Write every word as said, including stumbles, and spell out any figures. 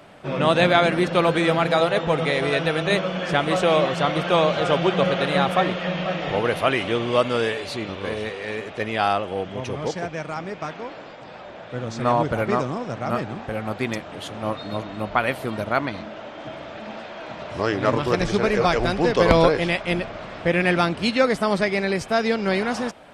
No debe haber visto los videomarcadores porque evidentemente se han visto, se han visto esos bultos que tenía Fali. Pobre Fali, yo dudando de si eh, eh, tenía algo mucho poco. No sea derrame, Paco, pero sería no, muy pero rápido, no, ¿no? Derrame, no, ¿no? Pero no tiene, eso no, no, no parece un derrame. No, y una la imagen es súper impactante, pero en, en, pero en el banquillo que estamos aquí en el estadio no hay una sensación.